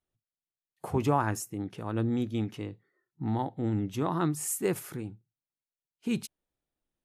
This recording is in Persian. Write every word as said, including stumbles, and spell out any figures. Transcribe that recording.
کجا هستیم که حالا میگیم که ما اونجا هم صفریم، هیچ